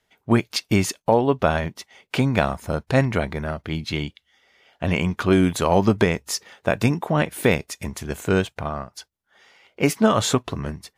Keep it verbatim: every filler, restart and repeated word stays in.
which is all about King Arthur Pendragon R P G, and it includes all the bits that didn't quite fit into the first part. It's not a supplement,